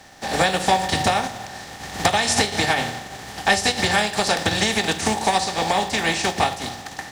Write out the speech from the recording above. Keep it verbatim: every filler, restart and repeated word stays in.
I went to form Kita, but I stayed behind. I stayed behind because I believe in the true cause of a multiracial party.